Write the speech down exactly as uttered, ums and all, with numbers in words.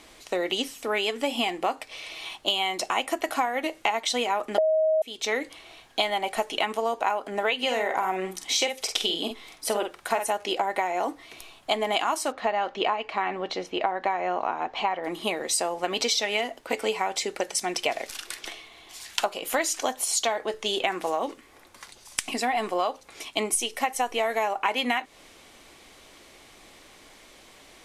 thirty-three of the handbook, and I cut the card actually out in the feature, and then I cut the envelope out in the regular um, shift key, so it cuts out the Argyle. And then I also cut out the icon, which is the Argyle uh, pattern here. So let me just show you quickly how to put this one together. Okay, first let's start with the envelope. Here's our envelope, and see, it cuts out the Argyle. I did not